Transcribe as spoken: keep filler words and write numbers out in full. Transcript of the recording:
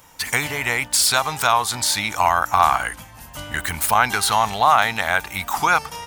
eight eight eight, seven thousand, C R I. You can find us online at equip